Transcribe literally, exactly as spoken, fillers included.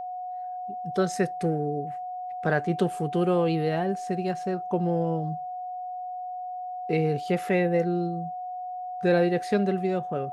Entonces, tu, para ti, tu futuro ideal sería ser como el jefe del, de la dirección del videojuego.